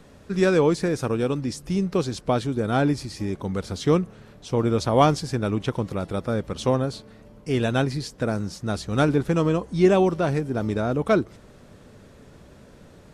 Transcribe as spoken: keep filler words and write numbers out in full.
El día de hoy se desarrollaron distintos espacios de análisis y de conversación sobre los avances en la lucha contra la trata de personas, el análisis transnacional del fenómeno y el abordaje de la mirada local.